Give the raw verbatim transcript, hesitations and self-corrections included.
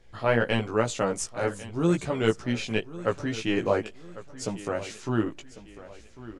higher end restaurants, I've really come to appreciate appreciate like some fresh fruit,